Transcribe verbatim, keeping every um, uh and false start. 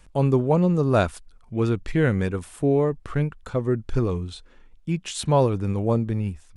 On the one on the left was a pyramid of four print-covered pillows, each smaller than the one beneath.